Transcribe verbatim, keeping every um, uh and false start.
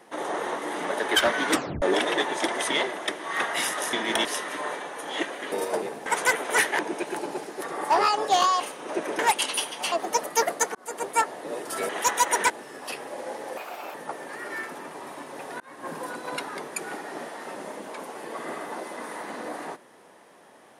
Macam kereta api tu, kalau ni dia pusing-pusing eh. Ini ni.